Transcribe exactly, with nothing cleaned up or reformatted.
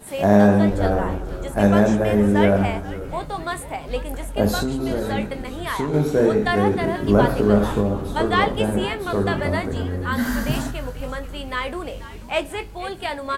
and uh, and then they uh, वो तो मस्त है, लेकिन जिसके पक्ष में रिजल्ट नहीं आया वो तरह तरह की बातें करता। बंगाल की सीएम ममता बनर्जी, आंध्र प्रदेश के मुख्यमंत्री नायडू ने एग्जिट पोल के अनुमान